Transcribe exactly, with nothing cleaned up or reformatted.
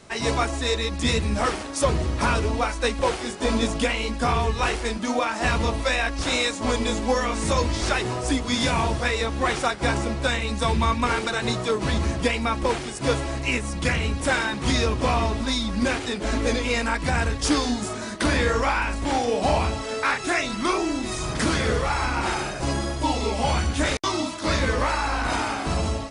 If I said it didn't hurt, so how do I stay focused in this game called life? And do I have a fair chance when this world's so shite? See, we all pay a price. I got some things on my mind, but I need to regain my focus, cause it's game time. Give all, leave nothing. In the end, I gotta choose. Clear eyes, full heart, I can't lose. Clear eyes.